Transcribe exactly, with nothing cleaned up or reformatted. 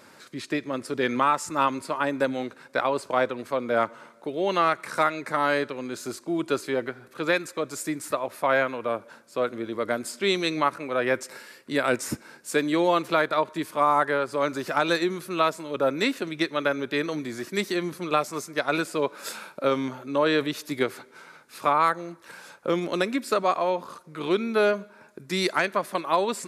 Wie steht man zu den Maßnahmen zur Eindämmung der Ausbreitung von der Corona-Krankheit? Und ist es gut, dass wir Präsenzgottesdienste auch feiern oder sollten wir lieber ganz Streaming machen? Oder jetzt ihr als Senioren vielleicht auch die Frage, sollen sich alle impfen lassen oder nicht? Und wie geht man dann mit denen um, die sich nicht impfen lassen? Das sind ja alles so ähm, neue, wichtige Fragen. Ähm, und dann gibt es aber auch Gründe, die einfach von außen